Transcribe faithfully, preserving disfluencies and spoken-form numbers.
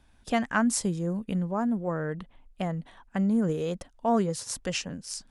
can answer you in one word and annihilate all your suspicions.